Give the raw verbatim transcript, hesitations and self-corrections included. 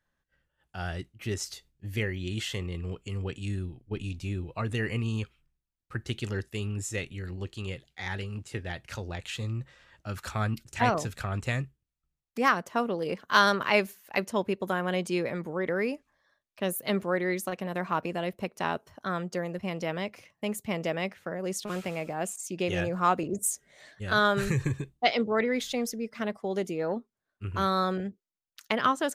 uh, just variation in in what you what you do. Are there any particular things that you're looking at adding to that collection of con types Oh, of content? yeah, totally. Um, I've I've told people that I wanna do embroidery, 'cause embroidery is, like, another hobby that I've picked up, um, during the pandemic. Thanks, pandemic, for at least one thing, I guess. You gave me Yeah. new hobbies. Yeah. Um, but embroidery streams would be kinda cool to do. Mhm. Um, and also